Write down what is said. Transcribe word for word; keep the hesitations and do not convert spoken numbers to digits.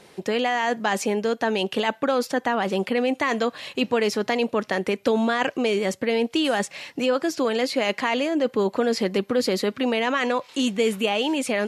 de la edad va haciendo también que la próstata vaya incrementando y por eso tan importante tomar medidas preventivas. Diego que estuvo en la ciudad de Cali donde pudo conocer del proceso de primera mano y desde ahí iniciaron